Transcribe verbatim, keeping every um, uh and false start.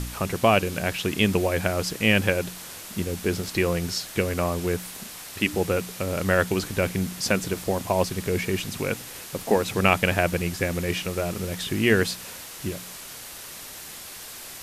Hunter Biden actually in the White House and had, you know, business dealings going on with people that uh, America was conducting sensitive foreign policy negotiations with. Of course, we're not going to have any examination of that in the next two years. You know,